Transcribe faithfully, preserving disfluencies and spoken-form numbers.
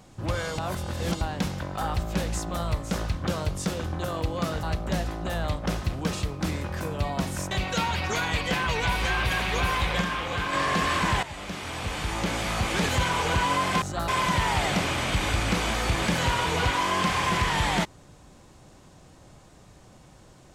Where in my I fake smiles, none to know what I death now. Wishing we could all stay. In the green now, we're on the ground now. There's no way. There's no way.